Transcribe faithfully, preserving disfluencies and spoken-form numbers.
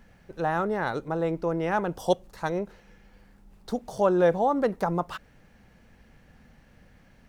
แล้วเนี่ยมะเร็งตัวนี้มันพบทั้งทุกคนเลยเพราะว่ามันเป็นกรรมพันธุ์